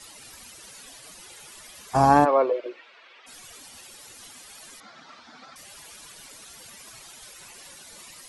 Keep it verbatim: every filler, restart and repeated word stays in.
Ah, vale, vale.